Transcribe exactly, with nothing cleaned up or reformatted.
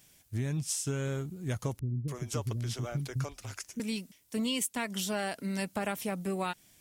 Więc jako prowincja podpisywałem te kontrakty. Czyli to nie jest tak, że parafia była